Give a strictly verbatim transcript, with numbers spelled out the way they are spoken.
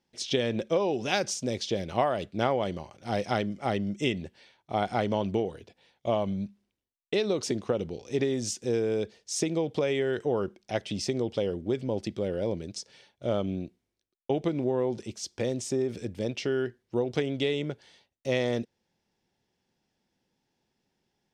Next gen. Oh, that's next gen. All right, now I'm on. I, I'm I'm in. I, I'm on board. Um, it looks incredible. It is a single player, or actually single player with multiplayer elements. Um, open world, expansive adventure role playing game, and